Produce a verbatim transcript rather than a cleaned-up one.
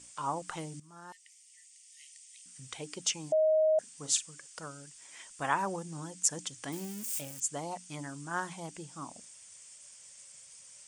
I'll pay my and take a chance, whispered a third, but I wouldn't let such a thing as that enter my happy home.